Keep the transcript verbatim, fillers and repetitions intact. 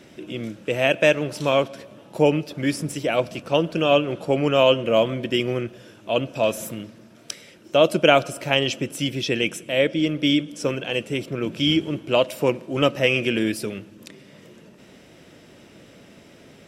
Im Beherbergungsmarkt kommt, müssen sich auch die kantonalen und kommunalen Rahmenbedingungen anpassen. Dazu braucht es keine spezifische Lex Airbnb, sondern eine technologie- und plattformunabhängige Lösung.